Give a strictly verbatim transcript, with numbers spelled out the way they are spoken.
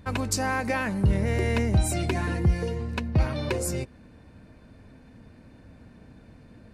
Aguchaganye, siganye, bambe siganye.